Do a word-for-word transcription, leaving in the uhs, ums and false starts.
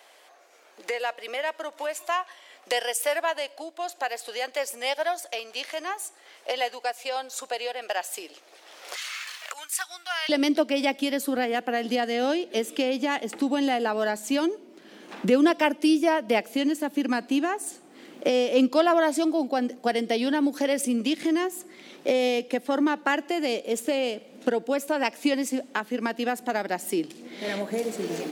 de la primera propuesta de reserva de cupos para estudiantes negros e indígenas en la educación superior en Brasil. Un segundo elemento que ella quiere subrayar para el día de hoy es que ella estuvo en la elaboración de una cartilla de acciones afirmativas eh, en colaboración con cuarenta y una mujeres indígenas eh, que forma parte de esa propuesta de acciones afirmativas para Brasil. Para mujeres indígenas.